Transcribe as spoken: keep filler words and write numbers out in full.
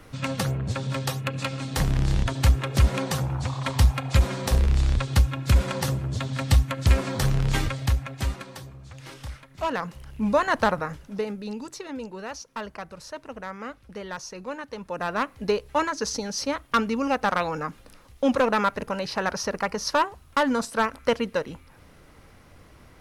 Hola, bona tarda. Benvinguts i benvingudes al catorzè programa de la segona temporada de Ones de Ciència amb Divulga Tarragona, un programa per conèixer la recerca que es fa al nostre territori.